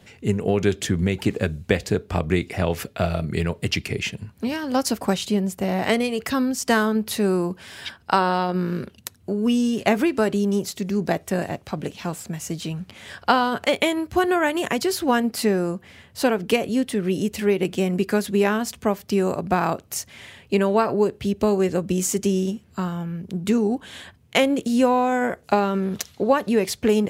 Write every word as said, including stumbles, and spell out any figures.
in order to make it a better public health, um, you know, education? Yeah, lots of questions there. And then it comes down to um, we, everybody needs to do better at public health messaging. Uh, and, and Puan Norraini, I just want to sort of get you to reiterate again, because we asked Professor Teo about, you know, what would people with obesity um, do? And your um, what you explained